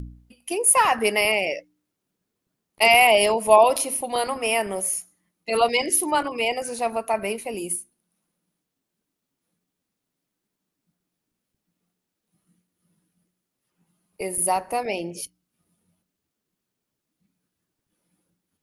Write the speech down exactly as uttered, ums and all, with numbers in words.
quem sabe, né? É, eu volte fumando menos. Pelo menos fumando menos eu já vou estar bem feliz. Exatamente.